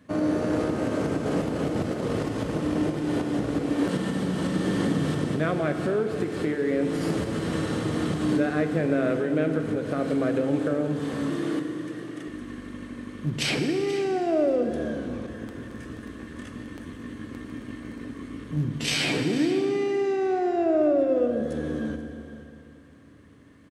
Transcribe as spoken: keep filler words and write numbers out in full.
Now my first experience that I can uh, remember from the top of my dome chrome.